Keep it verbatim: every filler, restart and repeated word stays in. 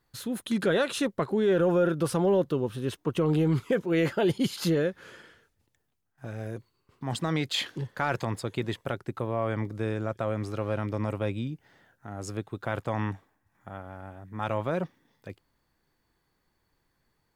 Słów kilka. Jak się pakuje rower do samolotu? Bo przecież pociągiem nie pojechaliście. E, można mieć karton, co kiedyś praktykowałem, gdy latałem z rowerem do Norwegii. E, zwykły karton e, na rower.